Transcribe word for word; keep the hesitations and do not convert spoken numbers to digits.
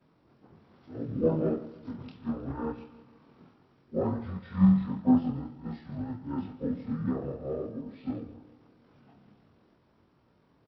Well, one that you'll ask, why did you choose your present instrument as opposed to Yamaha or Silver?